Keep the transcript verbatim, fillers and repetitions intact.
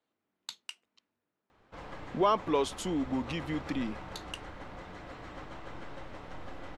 one plus two go give you three.